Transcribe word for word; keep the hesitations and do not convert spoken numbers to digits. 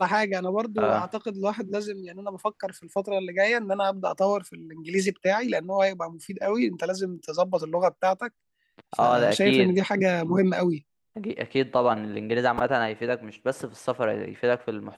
حاجة أنا برضو اه. أعتقد الواحد لازم، يعني أنا بفكر في الفترة اللي جاية إن أنا أبدأ أطور في الإنجليزي بتاعي، لأنه هو هيبقى مفيد قوي. أنت لازم تظبط اللغة بتاعتك، اه ده فشايف إن دي اكيد. حاجة مهمة قوي. اكيد أكيد طبعا الانجليزي عامه هيفيدك، مش بس في السفر، هيفيدك في